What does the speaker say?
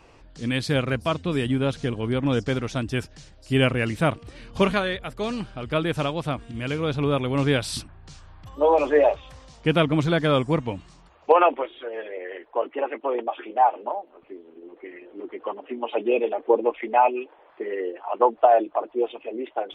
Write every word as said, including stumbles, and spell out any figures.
en ese reparto de ayudas que el gobierno de Pedro Sánchez quiere realizar. Jorge Azcón, alcalde de Zaragoza, me alegro de saludarle. Buenos días. Muy buenos días. ¿Qué tal? ¿Cómo se le ha quedado el cuerpo? Bueno, pues eh, cualquiera se puede imaginar, ¿no? Lo que, lo que conocimos ayer, el acuerdo final que adopta el Partido Socialista en